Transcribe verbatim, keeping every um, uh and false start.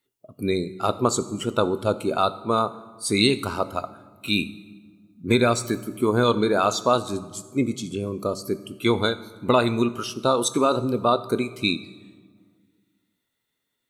اپنے آتما سے پوچھا تھا وہ تھا کہ آتما سے یہ کہا تھا کہ میرا استتو کیوں ہے اور میرے آس پاس جتنی بھی چیزیں ہیں ان کا استتو کیوں ہے. بڑا ہی مول پرشن تھا. اس کے بعد ہم نے بات کری تھی